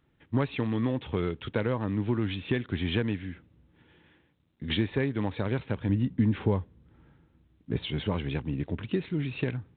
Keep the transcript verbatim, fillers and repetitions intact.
Moi, si on me montre euh, tout à l'heure un nouveau logiciel que j'ai jamais vu, que j'essaye de m'en servir cet après-midi une fois, mais ce soir, je vais dire, mais il est compliqué ce logiciel.